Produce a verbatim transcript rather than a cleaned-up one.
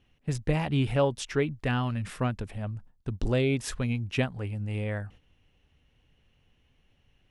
His bat he held straight down in front of him, the blade swinging gently in the air.